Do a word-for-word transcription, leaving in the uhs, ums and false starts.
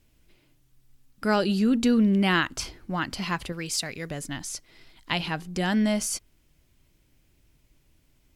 Girl, you do not want to have to restart your business. I have done this